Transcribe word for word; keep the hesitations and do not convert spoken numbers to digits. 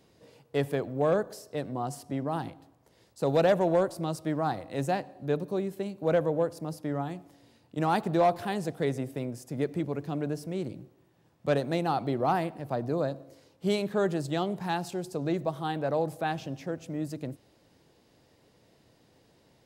If it works, it must be right. So whatever works must be right. Is that biblical, you think? Whatever works must be right? You know, I could do all kinds of crazy things to get people to come to this meeting, but it may not be right if I do it. He encourages young pastors to leave behind that old-fashioned church music and